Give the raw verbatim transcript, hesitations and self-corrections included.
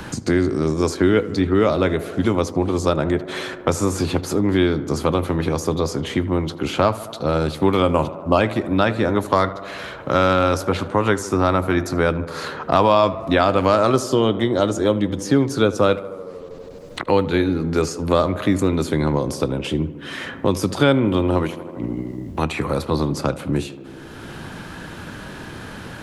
Das Höhe, die Höhe aller Gefühle, was Modedesign angeht, was ist, ich habe es irgendwie, das war dann für mich auch so das Achievement geschafft. Ich wurde dann noch Nike, Nike angefragt, äh, Special Projects Designer für die zu werden. Aber ja, da war alles so, ging alles eher um die Beziehung zu der Zeit. Und das war am Kriseln, deswegen haben wir uns dann entschieden, uns zu trennen. Dann habe ich, hatte ich auch erstmal so eine Zeit für mich.